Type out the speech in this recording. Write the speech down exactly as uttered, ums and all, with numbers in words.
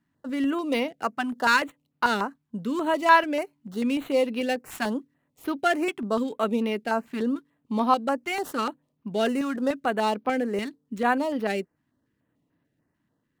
विल्लूमे अपन काज आ दू हजार मे जिमी शेरगिलक सङ्ग सुपरहिट बहु अभिनेता फिल्म मोहब्बतें सँ बॉलीवुडमे पदार्पण लेल जानल जाइत।